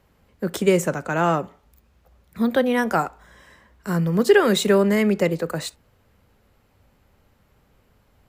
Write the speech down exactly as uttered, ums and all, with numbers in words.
の綺麗さだから、本当になんかあのもちろん後ろをね見たりとかし